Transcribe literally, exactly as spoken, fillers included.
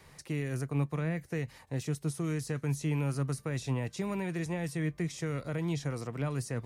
законопроекти, що стосуються пенсійного забезпечення. Чим вони відрізняються від тих, що раніше розроблялися?